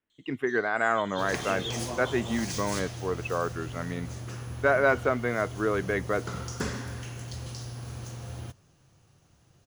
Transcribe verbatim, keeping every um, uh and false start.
he can figure that out on the right side, that's a huge bonus for the Chargers. I mean, that that's something that's really big. But